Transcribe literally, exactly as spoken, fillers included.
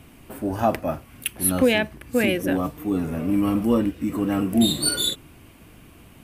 Fu hapa kuna supu ya pweza. Supu ya pweza. Nimeambiwa iko na nguvu.